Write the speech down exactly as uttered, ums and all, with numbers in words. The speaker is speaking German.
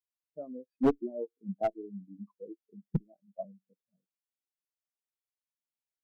Kirmes, Schnittlauch und Datteln liegen kreuz und quer im Baum verteilt.